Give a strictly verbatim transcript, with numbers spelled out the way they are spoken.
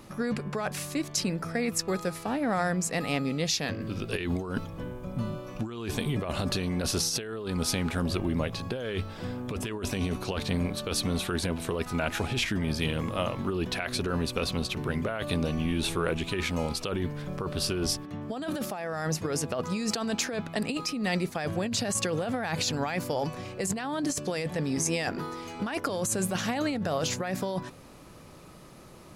group brought fifteen crates worth of firearms and ammunition. They weren't really thinking about hunting necessarily in the same terms that we might today, but they were thinking of collecting specimens, for example, for like the Natural History Museum, um, really taxidermy specimens to bring back and then use for educational and study purposes. One of the firearms Roosevelt used on the trip, an eighteen ninety-five Winchester lever-action rifle, is now on display at the museum. Michael says the highly embellished rifle